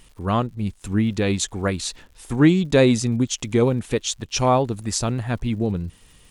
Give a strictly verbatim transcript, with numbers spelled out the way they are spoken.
Grant me three days' grace, three days in which to go and fetch the child of this unhappy woman.